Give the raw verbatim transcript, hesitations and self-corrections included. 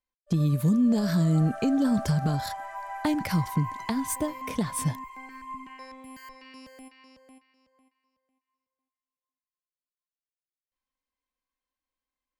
Die Wunderhallen in Lauterbach. Einkaufen erster Klasse.